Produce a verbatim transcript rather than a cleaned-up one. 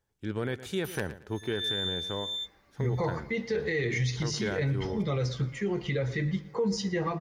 일본의 티에프엠, 도쿄 에프엠에서 Le cockpit est jusqu'ici un trou dans la structure qui l'affaiblit considérablement.